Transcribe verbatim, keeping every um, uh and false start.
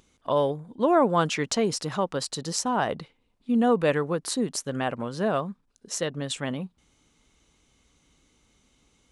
Oh, Laura wants your taste to help us to decide. You know better what suits than Mademoiselle, said Miss Rennie.